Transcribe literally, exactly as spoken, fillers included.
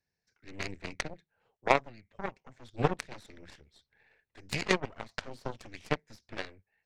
remain vacant, while the report offers no clear solutions. The D A will ask Council to reject this plan